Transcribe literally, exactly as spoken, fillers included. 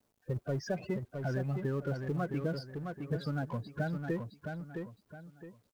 El paisaje, el paisaje además de otras además temáticas, de otras temáticas, es una constante, una constante